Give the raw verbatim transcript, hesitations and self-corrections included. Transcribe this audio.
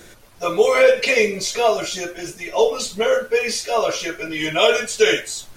The Morehead King Scholarship is the oldest merit-based scholarship in the United States.